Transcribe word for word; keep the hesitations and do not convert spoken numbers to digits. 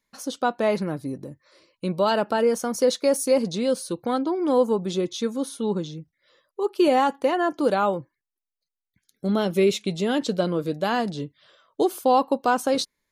diversos papéis na vida, embora pareçam se esquecer disso quando um novo objetivo surge, o que é até natural, uma vez que, diante da novidade, o foco passa a estar